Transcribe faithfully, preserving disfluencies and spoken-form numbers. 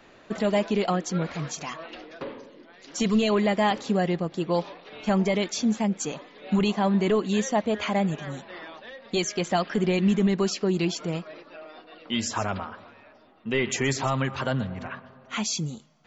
들어갈 길을 얻지 못한지라. 지붕에 올라가 기와를 벗기고 병자를 침상째 무리 가운데로 예수 앞에 달아내리니 예수께서 그들의 믿음을 보시고 이르시되 이 사람아 내 죄 사함을 받았느니라 하시니